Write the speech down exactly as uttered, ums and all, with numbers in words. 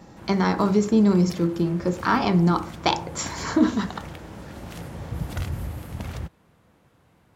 And I obviously know he's joking because I am not fat.